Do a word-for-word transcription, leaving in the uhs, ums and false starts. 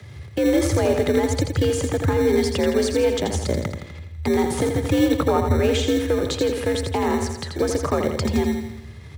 In this way, the domestic peace of the Prime Minister was readjusted, and that sympathy and cooperation for which he had first asked was accorded to him.